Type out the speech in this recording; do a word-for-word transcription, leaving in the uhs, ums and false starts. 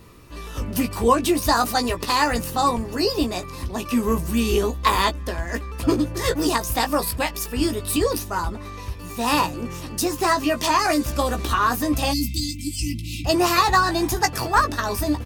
Record yourself on your parents' phone reading it like you're a real actor. We have several scripts for you to choose from. Then, just have your parents go to Paws and Tails and head on into the clubhouse and